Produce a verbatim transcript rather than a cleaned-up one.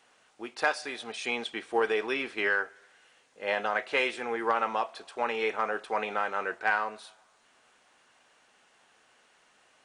We test these machines before they leave here, and on occasion we run them up to twenty-eight hundred, twenty-nine hundred pounds.